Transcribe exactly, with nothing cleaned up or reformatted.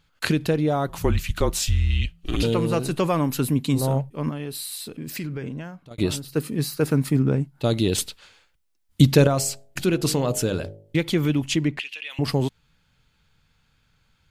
kryteria kwalifikacji... Czy tą zacytowaną przez Mickinsa. No. Ona jest Filbey, nie? Tak jest. Stef- jest Stephen Filbey. Tak jest. I teraz, które to są A C L-e? Jakie według ciebie kryteria muszą